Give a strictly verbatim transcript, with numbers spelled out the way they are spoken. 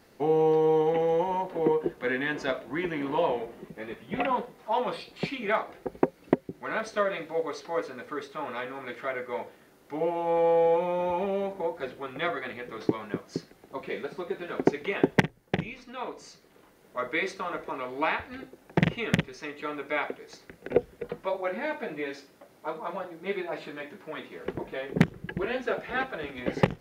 oh, oh, but it ends up really low. And if you don't almost cheat up, when I'm starting Boho Sports in the first tone, I normally try to go Boho, because we're never going to hit those low notes. Okay, let's look at the notes. Again, these notes are based on upon a Latin hymn to Saint John the Baptist. But what happened is, I, I want maybe I should make the point here, okay? What ends up happening is,